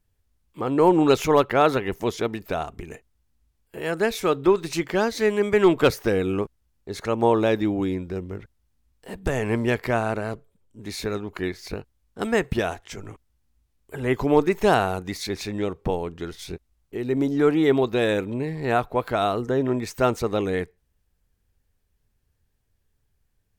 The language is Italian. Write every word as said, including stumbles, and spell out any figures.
ma non una sola casa che fosse abitabile. E adesso ha dodici case e nemmeno un castello, esclamò Lady Windermere. Ebbene, mia cara, disse la duchessa, a me piacciono. Le comodità, disse il signor Podgers, e le migliorie moderne e acqua calda in ogni stanza da letto.